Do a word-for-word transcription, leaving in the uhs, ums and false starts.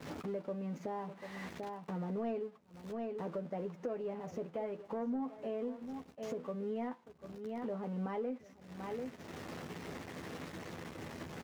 le comienza a Manuel, a Manuel a contar historias acerca de cómo él se comía, se comía los animales, animales